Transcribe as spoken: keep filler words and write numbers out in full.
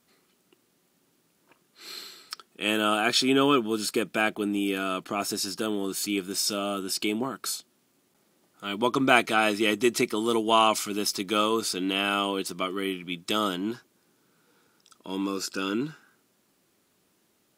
And uh, actually, you know what? We'll just get back when the uh, process is done. We'll see if this uh, this game works. All right, welcome back, guys. Yeah, it did take a little while for this to go, so now it's about ready to be done. Almost done.